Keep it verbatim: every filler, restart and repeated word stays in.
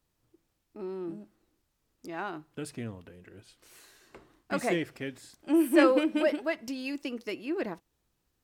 Mm. Yeah. That's getting a little dangerous. Be okay. safe, kids. So what what do you think that you would have